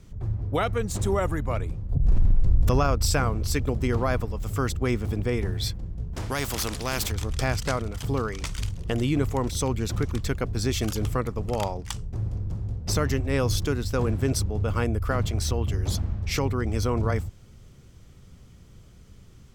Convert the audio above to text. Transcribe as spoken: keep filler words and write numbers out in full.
Weapons to everybody. The loud sound signaled the arrival of the first wave of invaders. Rifles and blasters were passed out in a flurry, and the uniformed soldiers quickly took up positions in front of the wall. Sergeant Nails stood as though invincible behind the crouching soldiers, shouldering his own rifle.